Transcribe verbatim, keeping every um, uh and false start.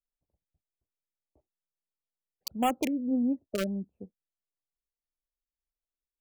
смотри дневник памяти